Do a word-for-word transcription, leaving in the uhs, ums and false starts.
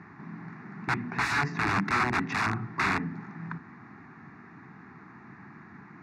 He plans to retain the jump win.